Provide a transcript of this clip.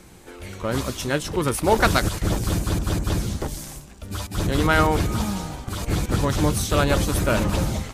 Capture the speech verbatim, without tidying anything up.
W kolejnym odcineczku ze Smoke Attack. I oni mają jakąś moc strzelania przez ten.